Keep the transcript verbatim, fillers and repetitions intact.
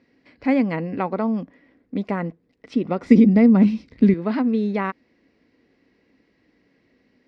ถ้าอย่างนั้นเราก็ต้องมีการฉีดวัคซีนได้ไหมหรือว่ามียา